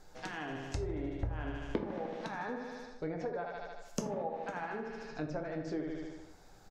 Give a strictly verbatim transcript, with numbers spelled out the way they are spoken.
and three and four and. We're going to take that four and and turn it into